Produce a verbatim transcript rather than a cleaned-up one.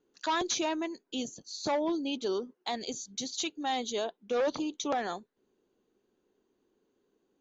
Current chairman is Saul Needle and its district manager Dorothy Turano.